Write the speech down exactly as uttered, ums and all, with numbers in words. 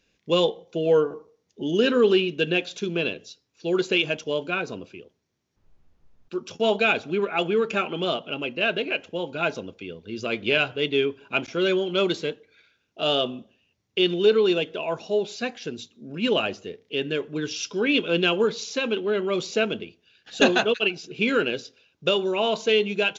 Well, for literally the next two minutes, Florida State had twelve guys on the field. For twelve guys, we were we were counting them up, and I'm like, Dad, they got twelve guys on the field. He's like, yeah, they do. I'm sure they won't notice it. Um, and literally, like the, our whole sections realized it, and we're screaming. And now we're seven, we're in row seventy, so nobody's hearing us, but we're all saying you got